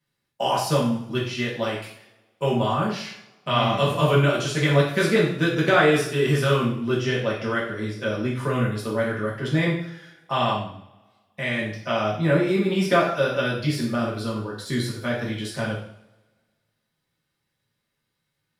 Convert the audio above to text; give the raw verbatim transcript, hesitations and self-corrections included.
awesome, legit, like, homage uh, of, of a, just again, like, because again, the, the guy is his own legit, like, director. He's uh, Lee Cronin is the writer-director's name. Um, and, uh, you know, I mean, he's got a, a decent amount of his own works, too, so the fact that he just kind of